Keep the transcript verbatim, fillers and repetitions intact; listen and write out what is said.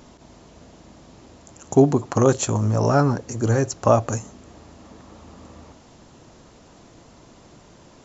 кубок прочего милана играет с папой